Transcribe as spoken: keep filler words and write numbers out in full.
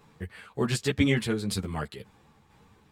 or just dipping your toes into the market?